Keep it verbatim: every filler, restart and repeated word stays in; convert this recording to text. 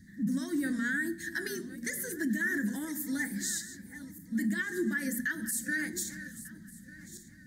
blow your mind? I mean, this is the God of all flesh, the God who by his outstretched